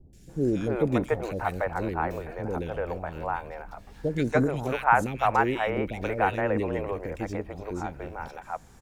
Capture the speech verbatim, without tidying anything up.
คือ มันก็มันก็ดูดถัดไปทางซ้ายมือเนี่ยนะครับถ้าเดินลงไปข้างล่างเนี่ยนะครับก็คือคุณลูกค้าสามารถใช้บริการได้เลยเพราะยังรวมอยู่ในแพ็กเกจที่คุณลูกค้าซื้อมานะครับ